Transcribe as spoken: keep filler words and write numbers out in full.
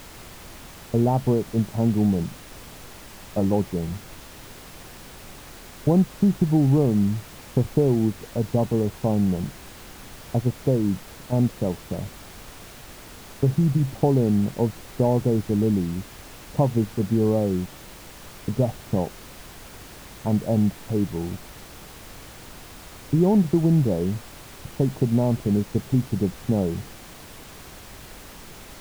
elaborate entanglement, a lodging. One suitable room fulfills a double assignment, as a stage and shelter. The heavy pollen of stargazer lilies covers the bureaus, the desktops, and end tables. Beyond the window, the sacred mountain is depleted of snow.